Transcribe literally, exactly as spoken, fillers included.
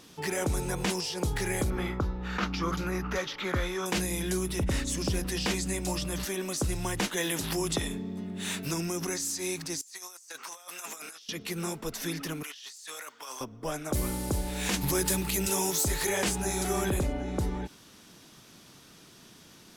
Граммы нам нужен Грэмми. Черные тачки, районы и люди. Сюжеты жизни, можно фильмы снимать в Голливуде. Но мы в России, где сила за главного. Наше кино под фильтром режиссера Балабанова. В этом кино у всех разные роли.